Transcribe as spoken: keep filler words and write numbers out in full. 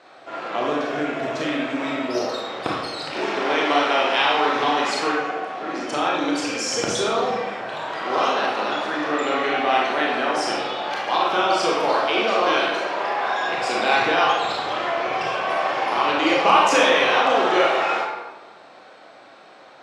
I look for him to continue doing more. Delayed by about an hour in Holly Sprint. Brings the time to win six oh. Run after that free throw, no good by Grant Nelson. A lot of fouls so far, eight on in. Takes it back out. Diabate, that won't go.